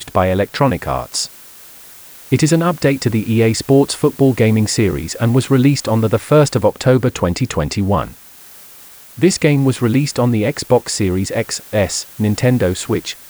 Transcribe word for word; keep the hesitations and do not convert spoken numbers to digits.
by Electronic Arts. It is an update to the E A Sports football gaming series and was released on the first of October twenty twenty-one. This game was released on the Xbox Series X, S, Nintendo Switch,